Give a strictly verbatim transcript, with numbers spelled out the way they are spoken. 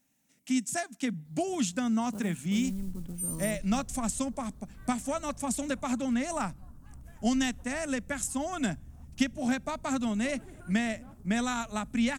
qui, tu sais, qui bouge dans notre vie, et notre façon, par, parfois notre façon de pardonner là. On était les personnes qui ne pourraient pas pardonner, mais, mais la, la prière